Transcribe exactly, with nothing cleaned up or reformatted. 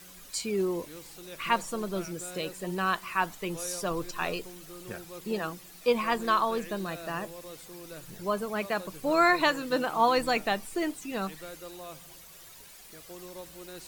to have some of those mistakes and not have things so tight. Yeah. You know, it has not always been like that. It wasn't like that before, hasn't been always like that since, you know.